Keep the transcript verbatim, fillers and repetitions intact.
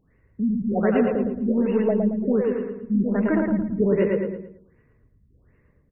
உள்ள சங்கடம்